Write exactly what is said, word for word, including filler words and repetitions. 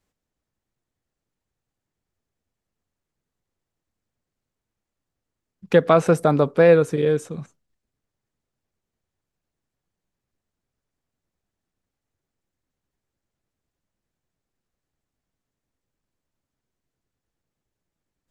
¿Qué pasa estando peros y eso?